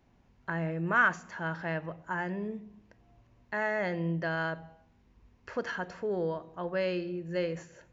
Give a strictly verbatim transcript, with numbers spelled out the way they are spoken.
I must have an and put away this.